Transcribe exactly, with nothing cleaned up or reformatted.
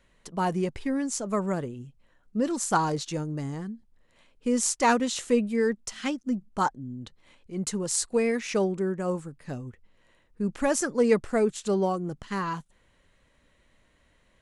by the appearance of a ruddy, middle-sized young man, his stoutish figure tightly buttoned into a square-shouldered overcoat, who presently approached along the path